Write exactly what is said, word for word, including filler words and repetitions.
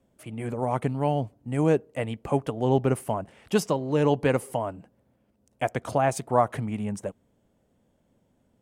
If he knew the rock and roll, knew it, and he poked a little bit of fun, just a little bit of fun at the classic rock comedians that